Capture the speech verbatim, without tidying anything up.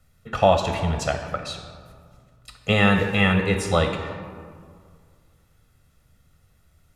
cost of human sacrifice. And and it's like